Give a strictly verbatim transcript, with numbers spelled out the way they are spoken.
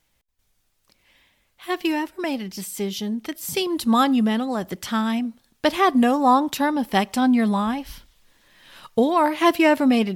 Have you ever made a decision that seemed monumental at the time, but had no long-term effect on your life? Or have you ever made a